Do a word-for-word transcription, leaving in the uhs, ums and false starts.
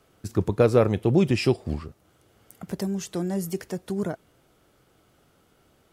по казарме, то будет еще хуже. Потому что у нас диктатура.